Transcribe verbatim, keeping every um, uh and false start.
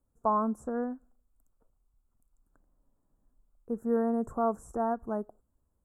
sponsor. If you're in a twelve step, like